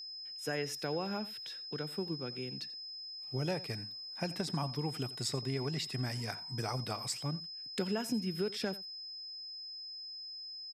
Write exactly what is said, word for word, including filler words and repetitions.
sei es dauerhaft oder vorübergehend. ولكن هل تسمح الظروف الاقتصادية والاجتماعية بالعودة أصلاً؟ Doch lassen die Wirtschaft